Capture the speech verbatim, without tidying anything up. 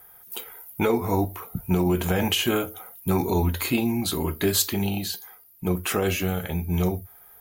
No hope, no adventure, no old kings or destinies, no treasure and no